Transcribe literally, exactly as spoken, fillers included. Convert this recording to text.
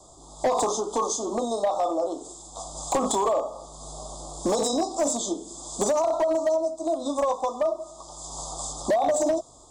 وترشي ترشي من اللي ناخر لريد قلت را مدينة أسشي بظهر كل نظام التلر يبرا كله لا مثلا